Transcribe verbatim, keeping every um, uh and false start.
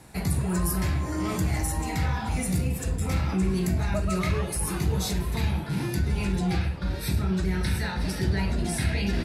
From down south, used to like me to spank.